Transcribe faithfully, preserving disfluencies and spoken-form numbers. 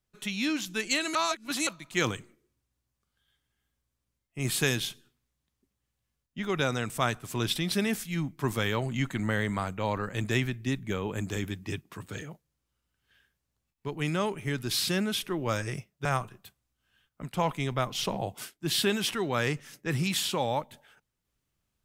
to use the enemy to kill him. He says, you go down there and fight the Philistines, and if you prevail, you can marry my daughter. And David did go, and David did prevail. But we note here the sinister way about it. I'm talking about Saul. The sinister way that he sought